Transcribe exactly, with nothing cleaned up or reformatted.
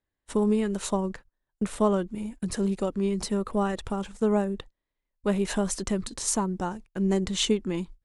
for me in the fog, and followed me until he got me into a quiet part of the road, where he first attempted to sandbag and then to shoot me.